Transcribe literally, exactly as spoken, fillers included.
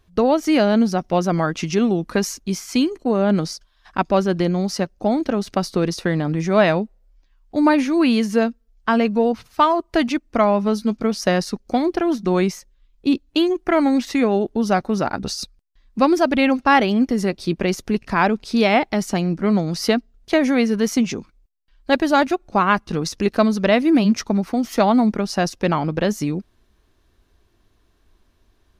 doze anos após a morte de Lucas e cinco anos após a denúncia contra os pastores Fernando e Joel, uma juíza alegou falta de provas no processo contra os dois e impronunciou os acusados. Vamos abrir um parêntese aqui para explicar o que é essa impronúncia que a juíza decidiu. No episódio quatro, explicamos brevemente como funciona um processo penal no Brasil.